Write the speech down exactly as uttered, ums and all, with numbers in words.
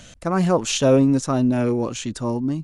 Can I help showing that I know what she told me?